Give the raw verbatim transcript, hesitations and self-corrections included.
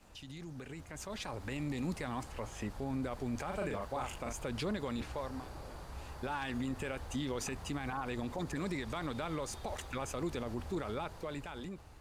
Di Rubrica Social, benvenuti alla nostra seconda puntata della quarta stagione con il format live interattivo settimanale con contenuti che vanno dallo sport, la salute, la cultura, l'attualità,